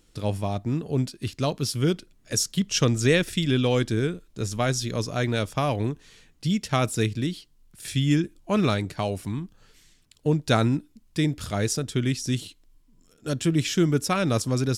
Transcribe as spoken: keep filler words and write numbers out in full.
drauf warten. Und ich glaube, es wird, es gibt schon sehr viele Leute, das weiß ich aus eigener Erfahrung, die tatsächlich viel online kaufen und dann den Preis natürlich sich natürlich schön bezahlen lassen, weil sie das